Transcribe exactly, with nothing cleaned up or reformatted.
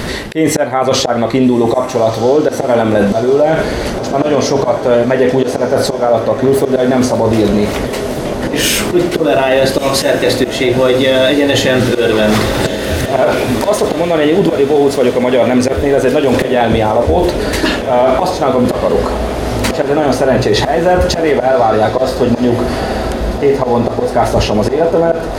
kényszerházasságnak induló kapcsolat volt, de szerelem lett belőle. Most már nagyon sokat megyek úgy a szeretett szolgálattal külföldre, hogy nem szabad írni. És hogy tolerálja ezt a szerkesztőség, hogy egyenesen örvend? Azt szoktam mondani, hogy egy udvari bohóc vagyok a Magyar Nemzetnél, ez egy nagyon kegyelmi állapot. Azt csinálok, amit akarok. És ez egy nagyon szerencsés helyzet, cserébe elvárják azt, hogy mondjuk hét havonta kockáztassam az életemet,